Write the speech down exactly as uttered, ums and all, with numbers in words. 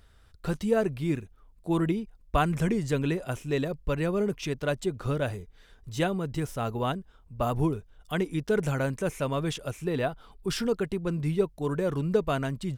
खथियार गिर कोरडी पानझडी जंगले असलेल्या पर्यावरण क्षेत्राचे घर आहे, ज्यामध्ये सागवान, बाभूळ आणि इतर झाडांचा समावेश असलेल्या उष्णकटिबंधीय कोरड्या रुंद पानांची